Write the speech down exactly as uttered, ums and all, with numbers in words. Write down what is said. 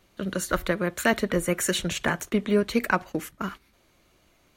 und ist auf der Webseite der Sächsischen Staatsbibliothek abrufbar.